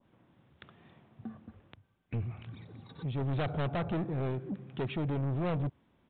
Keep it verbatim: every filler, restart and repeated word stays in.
Je ne vous apprends pas que, euh, quelque chose de nouveau en vous